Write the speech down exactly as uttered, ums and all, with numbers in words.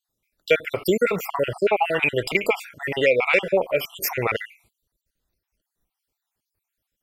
Temperatueren fangen heel aan in de tritich en in de regel even zomer.